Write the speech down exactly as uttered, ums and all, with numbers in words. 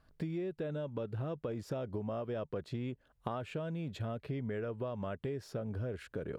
વ્યક્તિએ તેના બધા પૈસા ગુમાવ્યા પછી આશાની ઝાંખી મેળવવા માટે સંઘર્ષ કર્યો.